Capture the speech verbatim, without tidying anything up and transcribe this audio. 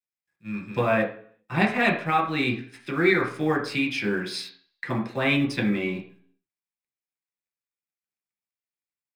But I've had probably three or four teachers complain to me